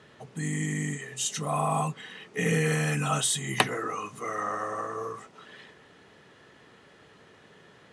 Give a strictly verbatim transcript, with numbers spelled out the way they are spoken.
Be strong in a seizure of verve.